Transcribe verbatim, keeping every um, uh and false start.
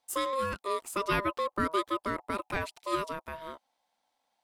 سیلیا ایک سجاوٹی پودے کے طور پر کاشت کیا جاتا ہے۔